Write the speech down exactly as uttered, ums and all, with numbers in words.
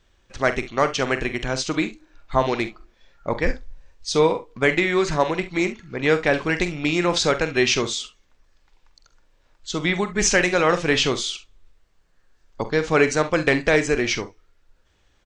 mathematic, not geometric. It has to be harmonic. Okay. So when do you use harmonic mean? When you are calculating mean of certain ratios. So we would be studying a lot of ratios. Okay. For example, delta is a ratio.